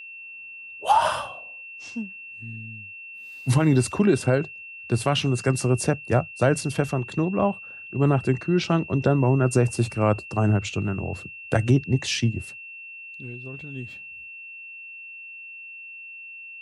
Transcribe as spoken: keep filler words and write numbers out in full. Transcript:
Wow. Hm. Und vor allem das Coole ist halt, das war schon das ganze Rezept, ja. Salzen, Pfeffer und Knoblauch, über Nacht in den Kühlschrank und dann bei hundertsechzig Grad dreieinhalb Stunden in den Ofen. Da geht nichts schief. Nee, sollte nicht.